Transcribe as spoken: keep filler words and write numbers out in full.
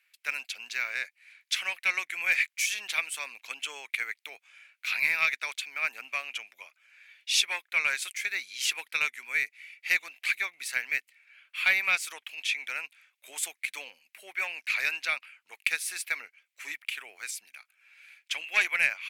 있다는 전제하에 천억 달러 규모의 핵 추진 잠수함 건조 계획도 강행하겠다고 천명한 연방정부가 십억 달러에서 최대 이십억 달러 규모의 해군 타격 미사일 및 하이마스로 통칭되는 고속기동 포병 다연장 로켓 시스템을 구입키로 했습니다. 정부가 이번에